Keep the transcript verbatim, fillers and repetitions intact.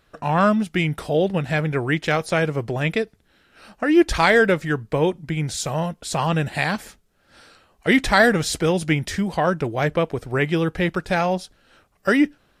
arms being cold when having to reach outside of a blanket? Are you tired of your boat being sawn, sawn in half? Are you tired of spills being too hard to wipe up with regular paper towels? Are you